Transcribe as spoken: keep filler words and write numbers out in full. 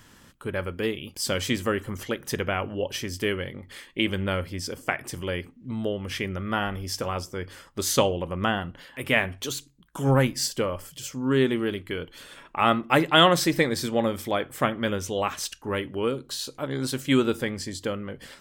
could ever be. So she's very conflicted about what she's doing. Even though he's effectively more machine than man, he still has the, the soul of a man. Again, just great stuff. Just really, really good. Um, I, I honestly think this is one of like Frank Miller's last great works. I think there's a few other things he's done.